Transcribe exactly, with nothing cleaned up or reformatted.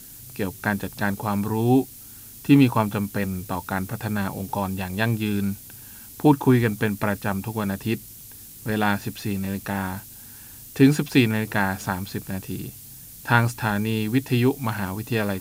เกี่ยวกับการจัดการความรู้ที่มีความจำเป็นต่อการพัฒนาองค์กรอย่างยั่งยืนพูดคุยกันเป็นประจำทุกวันอาทิตย์เวลา สิบสี่นาฬิกา ถึง สิบสี่นาฬิกาสามสิบนาทีทางสถานีวิทยุมหาวิทยาลัย